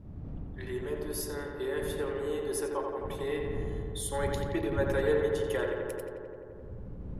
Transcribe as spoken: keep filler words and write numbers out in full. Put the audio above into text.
Les médecins et infirmiers de sapeurs-pompiers sont équipés de matériel médical.